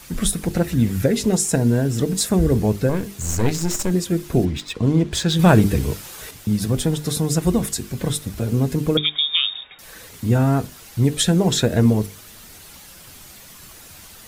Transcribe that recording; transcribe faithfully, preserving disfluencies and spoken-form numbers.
Po prostu potrafili wejść na scenę, zrobić swoją robotę, zejść ze sceny i sobie pójść. Oni nie przeżywali tego. I zobaczyłem, że to są zawodowcy. Po prostu na tym polega. Ja nie przenoszę emocji.